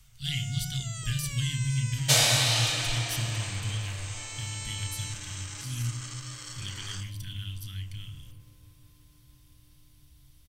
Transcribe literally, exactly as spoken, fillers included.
Hey, what's the best way we can do it? Talk something on there. It would be like seven dollars. Yeah. And they're gonna use that as like uh